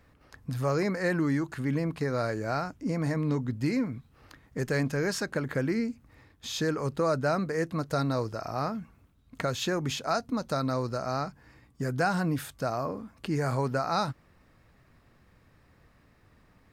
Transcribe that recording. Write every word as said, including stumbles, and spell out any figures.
דברים אלו יהיו קבילים כראיה, אם הם נוגדים את האינטרס הכלכלי של אותו אדם בעת מתן ההודעה, כאשר בשעת מתן ההודעה ידע הנפטר כי ההודעה